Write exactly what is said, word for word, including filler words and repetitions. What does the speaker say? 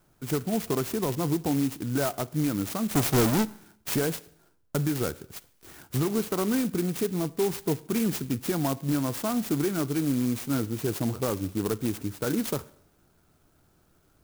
подчеркнул, что Россия должна выполнить для отмены санкций свою часть обязательств. С другой стороны, примечательно то, что в принципе тема отмена санкций время от времени начинает звучать в самых разных европейских столицах.